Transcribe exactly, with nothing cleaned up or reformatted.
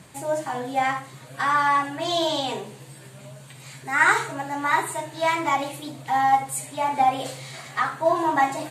Yesus, haleluya, amin. Nah teman-teman, sekian dari uh, sekian dari aku membaca